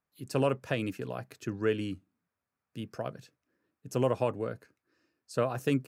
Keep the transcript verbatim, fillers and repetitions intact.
it's a lot of pain, if you like, to really be private. It's a lot of hard work. So I think